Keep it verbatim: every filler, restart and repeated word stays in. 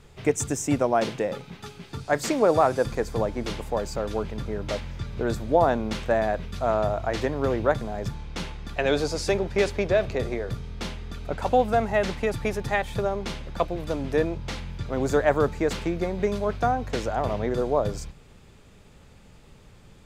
gets to see the light of day. I've seen what a lot of dev kits were like even before I started working here, but there's one that uh, I didn't really recognize. And there was just a single P S P dev kit here. A couple of them had the P S Ps attached to them, a couple of them didn't. I mean, was there ever a P S P game being worked on? Because I don't know, maybe there was.